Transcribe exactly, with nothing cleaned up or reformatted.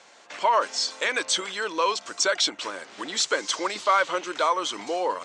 parts, and a two-year Lowe's protection plan when you spend twenty-five hundred dollars or more on